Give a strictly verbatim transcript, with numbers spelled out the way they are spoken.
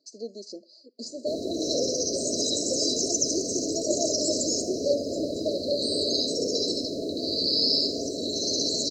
geliştirildiği için. İşte zaten